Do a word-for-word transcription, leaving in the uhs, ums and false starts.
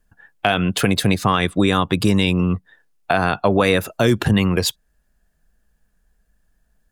um, twenty twenty-five, we are beginning uh, a way of opening this